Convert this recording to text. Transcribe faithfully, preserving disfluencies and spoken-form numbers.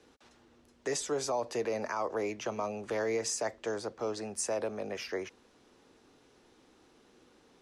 This resulted in outrage among various sectors opposing said administration.